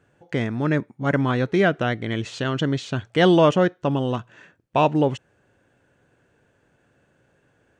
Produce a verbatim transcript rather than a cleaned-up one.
Okei, moni varmaan jo tietääkin, eli se on se, missä kelloa soittamalla Pavlov